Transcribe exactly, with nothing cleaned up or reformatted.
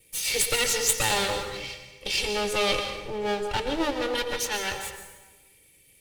Si estás asustado, nos de, nos, a mí me, no me ha pasado